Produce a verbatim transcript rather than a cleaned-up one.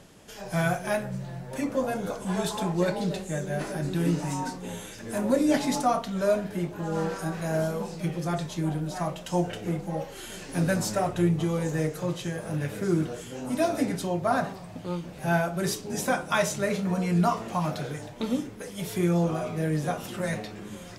Uh, and people then got used to working together and doing things. And when you actually start to learn people and uh, people's attitude and start to talk to people and then start to enjoy their culture and their food, you don't think it's all bad. Mm. Uh, but it's, it's that isolation when you're not part of it, mm-hmm. that you feel that there is that threat.